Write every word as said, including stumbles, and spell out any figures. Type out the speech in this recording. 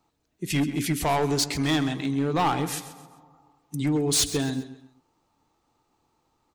If you, if you follow this commandment in your life, you will spend